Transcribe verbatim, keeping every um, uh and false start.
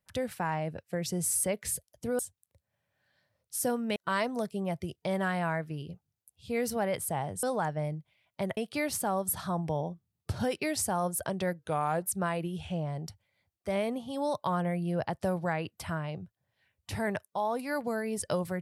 chapter five, verses six through. So I'm looking at the N I R V. Here's what it says. eleven, and make yourselves humble. Put yourselves under God's mighty hand. Then he will honor you at the right time. Turn all your worries over